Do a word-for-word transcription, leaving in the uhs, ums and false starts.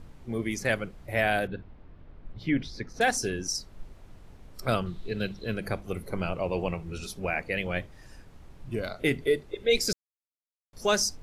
movies haven't had huge successes um, in the in the couple that have come out, although one of them was just whack anyway. Yeah. It, it, it makes us... Plus,